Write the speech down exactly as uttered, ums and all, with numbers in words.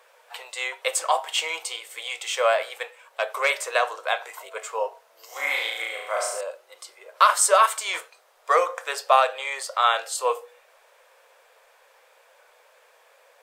can do. It's an opportunity for you to show even a greater level of empathy, which will really, really impress the interviewer. So after you've broke this bad news and sort of